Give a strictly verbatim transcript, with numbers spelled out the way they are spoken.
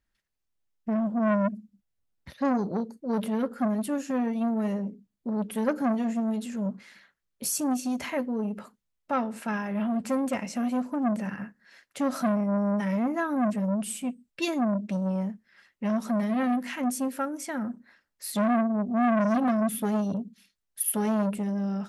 然后，所以我我我觉得可能就是因为，我觉得可能就是因为这种信息太过于爆爆发，然后真假消息混杂，就很难让人去辨别，然后很难让人看清方向，使人迷茫，所以所以觉得